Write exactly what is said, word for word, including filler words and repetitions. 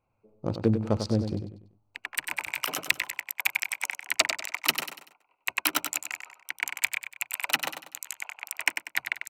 That's been fascinating.